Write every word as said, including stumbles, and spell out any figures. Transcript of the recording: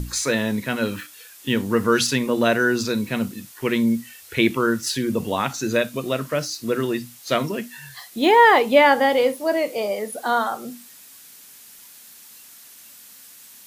and kind of, you know, reversing the letters and kind of putting paper to the blocks. Is that what letterpress literally sounds like? Yeah, yeah, that is what it is. Um,